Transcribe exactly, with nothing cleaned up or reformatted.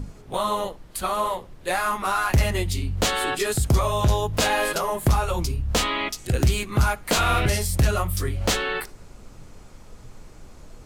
Won't tone down my energy, so just scroll past, don't follow me. Delete my comments, still I'm free.